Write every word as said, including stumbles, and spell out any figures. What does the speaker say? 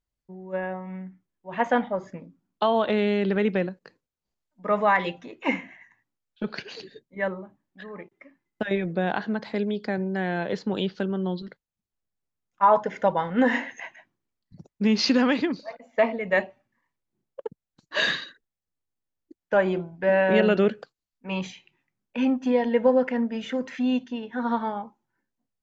و... وحسن حسني. اه إيه اللي بالي بالك. برافو عليكي. شكرا. يلا دورك. طيب آه، احمد حلمي كان آه، اسمه ايه في فيلم الناظر؟ عاطف طبعا. ماشي تمام. السهل ده. طيب يلا آم، دورك. ماشي. انتي اللي بابا كان بيشوط فيكي. ها ها ها.